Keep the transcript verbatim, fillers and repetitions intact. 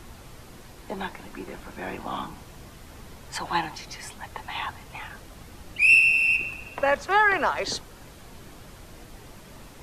They're not going to be there for very long. So why don't you just let them have it now? That's very nice.